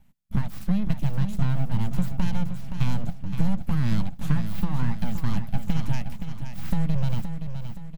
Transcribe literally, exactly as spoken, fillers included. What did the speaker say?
Part three became much longer than anticipated, and good God, part four is like, it's gonna take thirty minutes.